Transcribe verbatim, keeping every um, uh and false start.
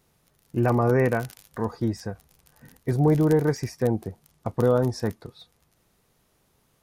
La madera, rojiza, es muy dura y resistente a prueba de insectos.